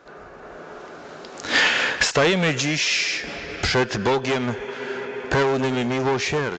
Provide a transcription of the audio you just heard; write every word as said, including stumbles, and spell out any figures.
Stajemy dziś przed Bogiem pełnym miłosierdzia.